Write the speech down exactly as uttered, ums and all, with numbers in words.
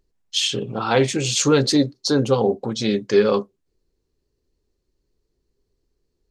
是，那还有就是除了这症状，我估计得要